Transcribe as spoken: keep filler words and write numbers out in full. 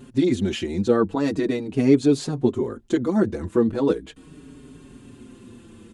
These machines are planted in caves of sepulture to guard them from pillage.